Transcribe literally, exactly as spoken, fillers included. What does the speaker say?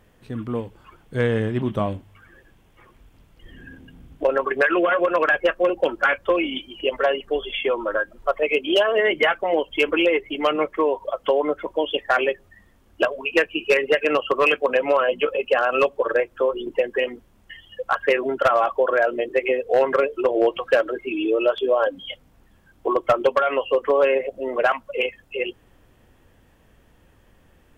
ejemplo, eh, diputado? Bueno, en primer lugar, bueno, gracias por el contacto y, y siempre a disposición, ¿verdad? Patriquería, desde ya, como siempre le decimos a, nuestros, a todos nuestros concejales, la única exigencia que nosotros le ponemos a ellos es que hagan lo correcto, intenten hacer un trabajo realmente que honre los votos que han recibido la ciudadanía. Por lo tanto, para nosotros es un gran... es el